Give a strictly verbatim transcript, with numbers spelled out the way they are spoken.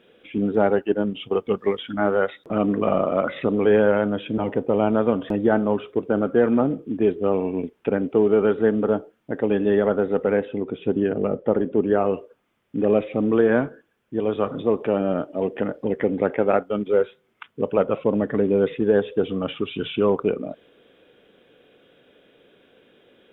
fins ara que eren sobretot relacionades amb l'Assemblea Nacional Catalana, doncs ja no els portem a terme. Des del trenta-u de desembre a Calella ja va desaparèixer el que seria la territorial de l'Assemblea i aleshores el que, el que, el que ens ha quedat doncs, és la plataforma Calella Decideix, que és una associació que